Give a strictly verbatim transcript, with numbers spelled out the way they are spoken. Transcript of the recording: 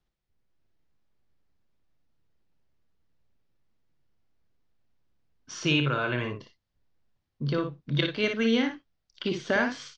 Sí, probablemente. Yo, yo querría quizás